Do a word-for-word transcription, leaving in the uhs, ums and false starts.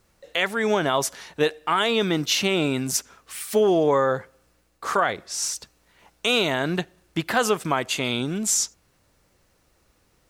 everyone else that I am in chains for Christ. And because of my chains,